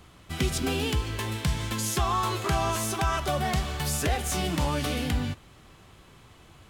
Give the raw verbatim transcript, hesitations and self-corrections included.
Пітьмі сон про сватове в серці моїм.